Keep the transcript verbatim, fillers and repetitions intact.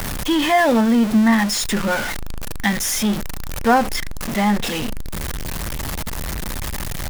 He held a lead match to her, and she dropped gently.